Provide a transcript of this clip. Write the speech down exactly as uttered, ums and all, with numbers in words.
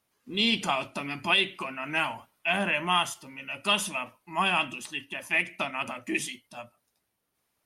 Nii kaotame paikkonna näo, ääremaastumine kasvab, majanduslik efekt on aga küsitav.